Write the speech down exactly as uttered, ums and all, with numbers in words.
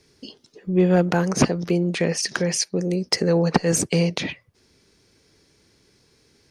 River banks have been dressed gracefully to the water's edge.